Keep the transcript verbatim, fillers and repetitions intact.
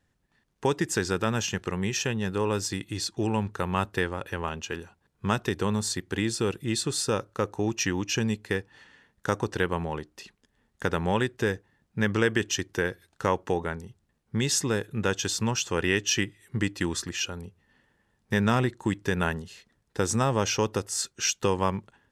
Poticaj za današnje promišljanje dolazi iz ulomka Matejeva evanđelja. Matej donosi prizor Isusa kako uči učenike kako treba moliti. Kada molite, ne blebečite kao pogani. Misle da će s mnoštva riječi biti uslišani. Ne nalikujte na njih, ta zna vaš otac što vam